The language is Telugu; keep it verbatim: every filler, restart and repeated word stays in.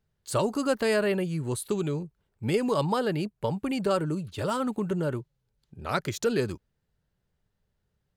చౌకగా తయారైన ఈ వస్తువును మేము అమ్మాలని పంపిణీదారులు ఎలా అనుకుంటున్నారు? నాకిష్టం లేదు.